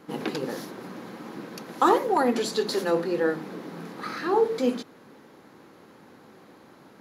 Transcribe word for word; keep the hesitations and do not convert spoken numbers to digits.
at Peter. I'm more interested to know, Peter, how did